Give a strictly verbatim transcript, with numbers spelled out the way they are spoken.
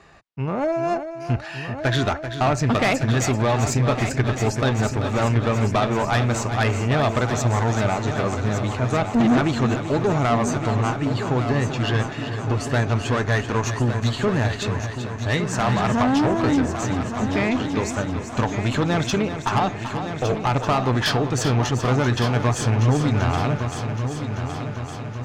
No, no, takže tak, ale sympatické, okay. Mne sú veľmi sympatické tie postavy, mňa to veľmi, veľmi bavilo, aj meso, aj hnev, a preto som hrozne rád, že teraz hnev vychádza. Na východe, odohráva sa to na východe, čiže dostane tam človek aj trošku východňarčiny, hej, sám Arpád Šoltes, okay. Dostane trochu východňarčiny a o Arpádovi Šoltesovi môžem prezradiť, že on je vlastne novinár,